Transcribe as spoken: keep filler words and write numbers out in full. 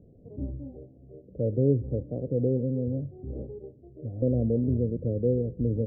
thẻ đôi, thẻ sáu thẻ đôi cho anh em nhé. Cái nào muốn mình dùng cái thẻ đôi mình dùng